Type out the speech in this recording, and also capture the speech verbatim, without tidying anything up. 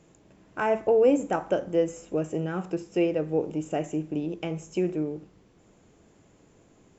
I've always doubted this was enough to sway the vote decisively and still do